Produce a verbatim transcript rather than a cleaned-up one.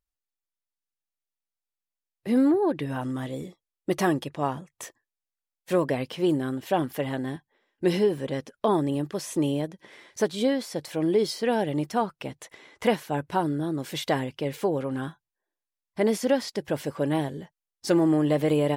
Hur mår du, Ann-Marie, med tanke på allt? Frågar kvinnan framför henne med huvudet aningen på sned så att ljuset från lysrören i taket träffar pannan och förstärker fårorna. Hennes röst är professionell, som om hon levererar